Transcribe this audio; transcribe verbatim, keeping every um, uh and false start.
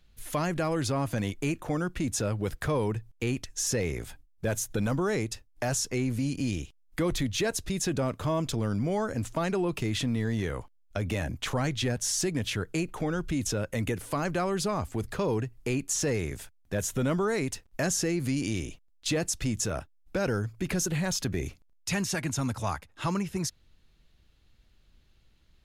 five dollars off any eight-corner pizza with code eight save. That's the number eight, S A V E. Go to jets pizza dot com to learn more and find a location near you. Again, try Jet's signature eight-corner pizza and get five dollars off with code eight save. That's the number eight, S A V E. Jet's Pizza. Better because it has to be. Ten seconds on the clock. How many things...